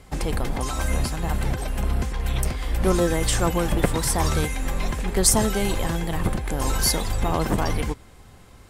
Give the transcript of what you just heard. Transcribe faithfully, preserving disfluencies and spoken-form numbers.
take on all the offers and that. Don't let extra work before Saturday, because Saturday I'm gonna have to go, so probably Friday will